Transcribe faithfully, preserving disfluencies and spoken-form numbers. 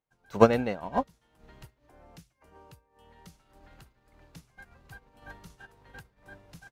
두 번 했네요.